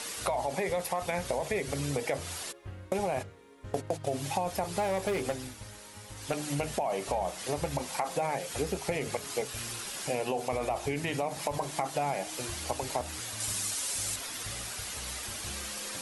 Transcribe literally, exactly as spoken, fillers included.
เกาะของพระเอกก็ช็อตนะแต่ว่าพระเอกมันเหมือนกับไม่รู้อะไรผมผมผมพอจำได้ว่าพระเอกมันมันมันปล่อยก่อนแล้วมันบังคับได้รู้สึกพระเอกมันแบบเออลงมาระดับพื้นดินแล้วเขาบังคับได้อะเขาบังคับ